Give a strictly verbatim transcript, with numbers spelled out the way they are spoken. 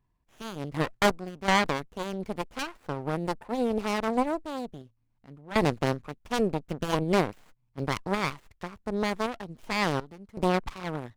She and her ugly daughter came to the castle when the queen had a little baby, and one of them pretended to be a nurse, and at last got the mother and child into their power.